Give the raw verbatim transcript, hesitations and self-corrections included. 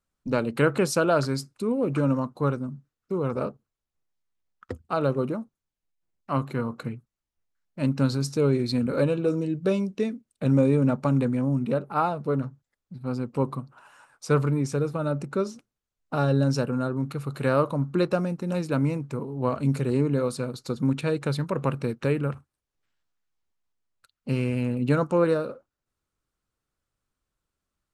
Dale, creo que esa la haces tú o yo, no me acuerdo. Tú, ¿verdad? Ah, la hago yo. Ok, ok. Entonces te voy diciendo, en el dos mil veinte, en medio de una pandemia mundial, ah, bueno, fue hace poco, sorprendiste a los fanáticos al lanzar un álbum que fue creado completamente en aislamiento. Wow, increíble, o sea, esto es mucha dedicación por parte de Taylor. Eh, yo no podría,